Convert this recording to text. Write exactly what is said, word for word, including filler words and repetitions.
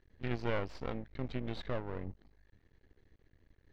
users and continuous covering.